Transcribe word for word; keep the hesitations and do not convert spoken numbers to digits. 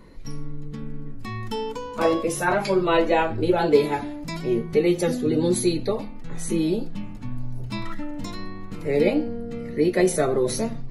Para empezar a formar ya mi bandeja, eh, usted le echa su limoncito, así. ¿Ven? Rica y sabrosa.